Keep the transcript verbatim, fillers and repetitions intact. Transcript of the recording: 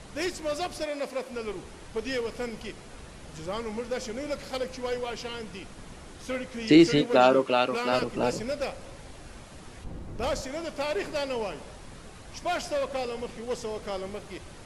د هیڅ مذهب سره نفرت نه لرو په دې وطن کې ځانو موږ داسې نه یو لکه خلک چې وایي واشان دي Sí, sí, claro, claro, claro, claro. دا سینه د تاریخ دا نه وایي شپږ سوه کاله مخکې اووه سوه کاله مخکې